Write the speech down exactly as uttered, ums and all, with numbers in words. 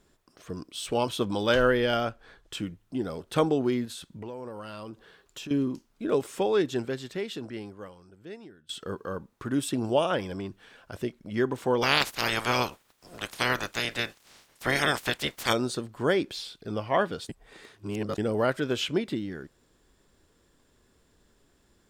from swamps of malaria to, you know, tumbleweeds blowing around to, you know, foliage and vegetation being grown. The vineyards are, are producing wine. I mean, I think year before last, Taillaville declared that they did three hundred fifty tons of grapes in the harvest. I mean, you know, right after the Shemitah year.